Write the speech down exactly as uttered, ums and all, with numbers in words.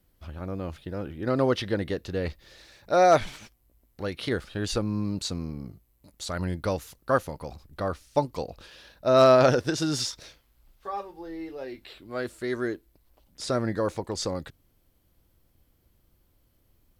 I don't know if you don't you don't know what you're gonna get today. Uh, like here, here's some some Simon and Garf- Garfunkel. Garfunkel. Uh, this is probably like my favorite Simon and Garfunkel song.